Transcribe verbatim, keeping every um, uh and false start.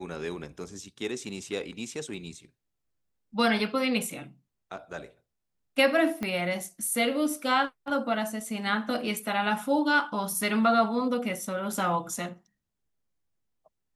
Una de una. Entonces, si quieres, inicia, ¿inicias o inicio? Bueno, yo puedo iniciar. Ah, dale. ¿Qué prefieres? ¿Ser buscado por asesinato y estar a la fuga o ser un vagabundo que solo usa boxer?